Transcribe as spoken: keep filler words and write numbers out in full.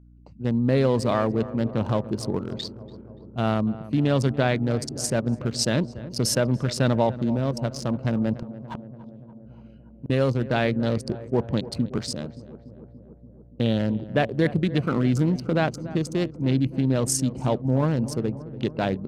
than males are with mental health disorders. Um, females are diagnosed at seven percent, so seven percent of all females have some kind of mental health. Males are diagnosed at four point two percent. And that there could be different reasons for that statistic. Maybe females seek help more, and so they get diagnosed.